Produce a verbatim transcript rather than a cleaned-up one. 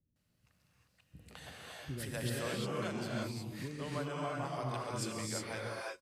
Vielleicht sollten wir ganz nur meine Mama hat eine Hanse geheiratet.